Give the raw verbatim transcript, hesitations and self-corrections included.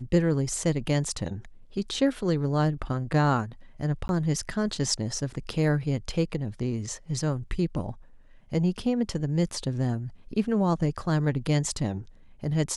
bitterly set against him, he cheerfully relied upon God and upon his consciousness of the care he had taken of these, his own people, and he came into the midst of them, even while they clamored against him, and had